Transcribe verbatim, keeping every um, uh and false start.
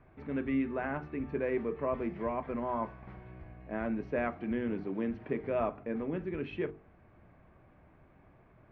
It's going to be lasting today, but probably dropping off and this afternoon as the winds pick up, and the winds are going to shift